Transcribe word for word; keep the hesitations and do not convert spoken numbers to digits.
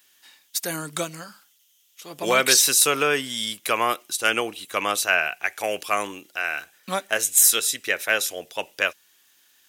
c'était un gunner. Ouais, ben c'est ça, là, il commence, c'est un autre qui commence à, à comprendre, à, ouais. à se dissocier puis à faire son propre père.